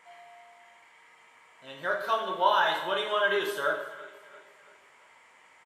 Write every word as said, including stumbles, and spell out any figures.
And here come the wise. What do you want to do, sir?